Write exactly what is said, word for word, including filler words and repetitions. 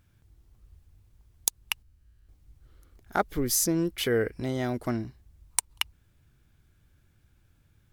Aprɔsin twer ne nyɛnko.